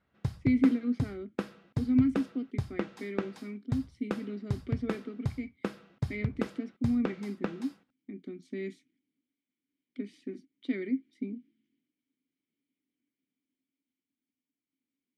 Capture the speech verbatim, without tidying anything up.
Sí, sí lo he usado. Uso más Spotify, pero SoundCloud sí, sí lo he usado, pues sobre todo porque hay artistas como emergentes, ¿no? Entonces, pues es chévere, sí.